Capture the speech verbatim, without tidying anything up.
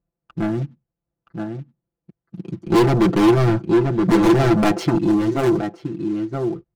Đấy, đấy. Ý là bởi đấy là ý là bởi đấy là bà chị ấy rồi bà chị ấy rồi.